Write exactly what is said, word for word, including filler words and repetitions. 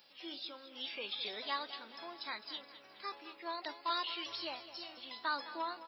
巨熊与水蛇妖成功抢进特别装的花絮片近日曝光。